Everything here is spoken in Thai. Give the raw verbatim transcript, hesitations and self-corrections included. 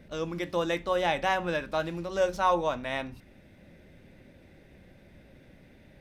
เออมึงจะตัวเล็กตัวใหญ่ได้หมดเลยแต่ตอนนี้มึงต้องเลิกเศร้าก่อนแนน